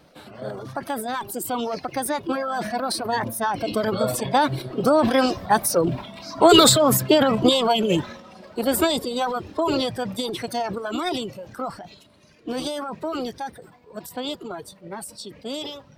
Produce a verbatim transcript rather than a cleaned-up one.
показаться самой, показать моего хорошего отца, который был всегда добрым отцом. Он ушел с первых дней войны. И вы знаете, я вот помню этот день, хотя я была маленькая, кроха, но я его помню так, вот стоит мать, нас четыре